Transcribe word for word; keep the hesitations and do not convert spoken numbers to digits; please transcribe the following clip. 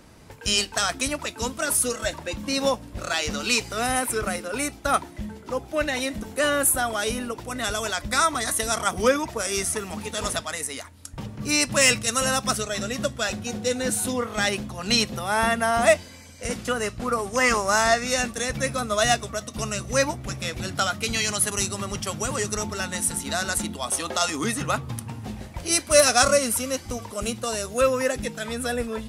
Y el tabaqueño pues compra su respectivo raidolito, ¿eh? Su raidolito. Lo pone ahí en tu casa o ahí lo pone al lado de la cama. Ya se agarra juego, pues ahí el mosquito no se aparece ya. Y pues el que no le da para su raidolito, pues aquí tiene su raiconito, ¿ah? ¿No? ¿Eh? Hecho de puro huevo, ¿ah? Entre este cuando vaya a comprar tu cono de huevo, pues que el tabaqueño yo no sé por qué come mucho huevo. Yo creo que por la necesidad, la situación está difícil, ¿va? Y pues agarra y encines tu conito de huevo. Mira que también salen un